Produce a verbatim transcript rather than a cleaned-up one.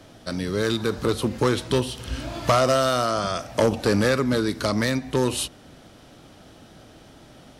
A nivel de presupuestos para obtener medicamentos